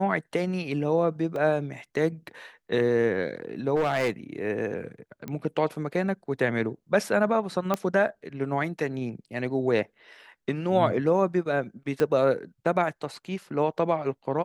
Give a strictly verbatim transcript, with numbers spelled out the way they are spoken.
النوع التاني اللي هو بيبقى محتاج آه، اللي هو عادي، آه، ممكن تقعد في مكانك وتعمله. بس انا بقى بصنفه ده لنوعين تانيين يعني جواه. النوع مم. اللي هو بيبقى بتبقى تبع التثقيف، اللي هو تبع القراءة،